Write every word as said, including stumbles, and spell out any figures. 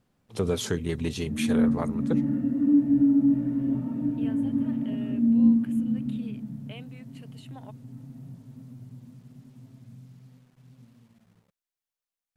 Burada da söyleyebileceğim bir şeyler var mıdır? Ya zaten e, bu kısımdaki en büyük çatışma o.